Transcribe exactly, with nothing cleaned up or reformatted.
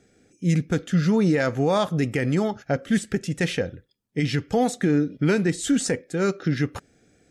Il peut toujours y avoir des gagnants à plus petite échelle. Et je pense que l'un des sous-secteurs que je